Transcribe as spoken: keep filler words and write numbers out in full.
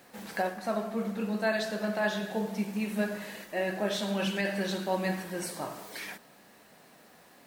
Se calhar começava por lhe perguntar esta vantagem competitiva, quais são as metas atualmente da Socal?